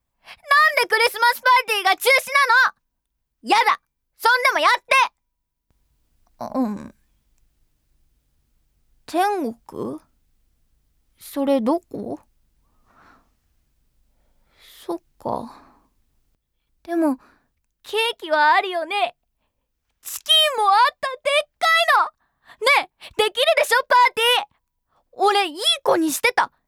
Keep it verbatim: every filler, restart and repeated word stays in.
なんでクリスマスパーティーが中止なの？やだ、そんでもやって。うん。天国？それどこ？そっか。でもケーキはあるよね。チキンもあった、でっかいの。ねえ、できるでしょパーティー。俺いい子にしてた。